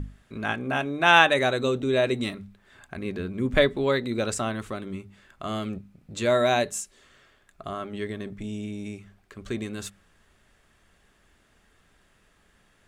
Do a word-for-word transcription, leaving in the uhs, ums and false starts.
Nah, nah, nah, they got to go do that again. I need the new paperwork. You got to sign in front of me. Um, Jarats, um, you're going to be completing this